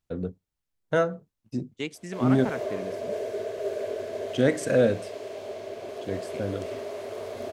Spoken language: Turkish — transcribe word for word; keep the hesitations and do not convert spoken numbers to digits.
Ha, Jax bizim ana dinliyorum. karakterimiz mi? Jax evet. Jax tamam.